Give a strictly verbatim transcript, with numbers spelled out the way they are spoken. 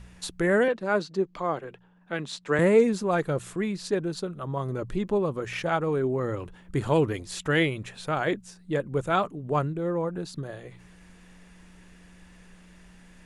Spirit has departed, and strays like a free citizen among the people of a shadowy world, beholding strange sights, yet without wonder or dismay.